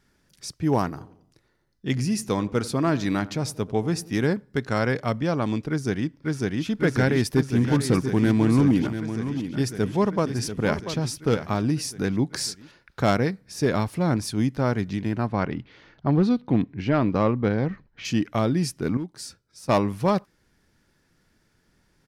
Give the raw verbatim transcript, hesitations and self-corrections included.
Spioana. Există un personaj în această povestire pe care abia l-am întrezărit rezărit, și pe care este timpul să-l punem în lumină. Este vorba despre această Alice de Lux care se afla în suita reginei Navarei. Am văzut cum Jean d'Albert și Alice de Lux, salvat